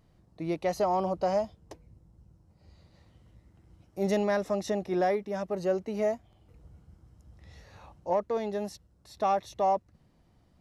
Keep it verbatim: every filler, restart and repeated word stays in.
तो ये कैसे ऑन होता है, इंजन मैल फंक्शन की लाइट यहाँ पर जलती है, ऑटो इंजन स्टार्ट स्टॉप